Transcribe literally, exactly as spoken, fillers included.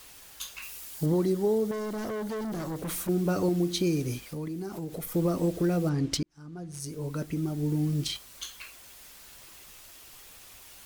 Buli bw'obeera ogenda okufumba omuceere olina okufuba okulaba nti amazzi ogapima bulungi.